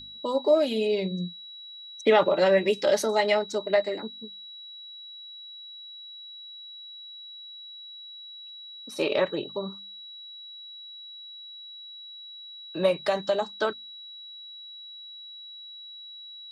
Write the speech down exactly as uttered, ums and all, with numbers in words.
poco y sí me acuerdo haber visto esos bañados en chocolate blanco. Sí, es rico. Me encantan las tortas.